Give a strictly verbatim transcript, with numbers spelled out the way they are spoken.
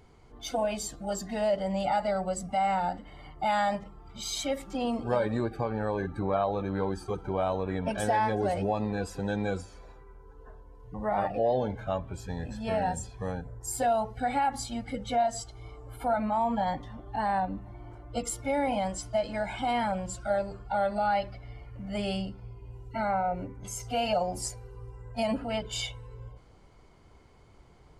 choice was good and the other was bad. And shifting... Right, you were talking earlier, duality, we always thought duality, and, exactly. and then there was oneness, and then there's right. an all-encompassing experience. Yes. Right. So perhaps you could just, for a moment, um, experience that your hands are, are like the um, scales in which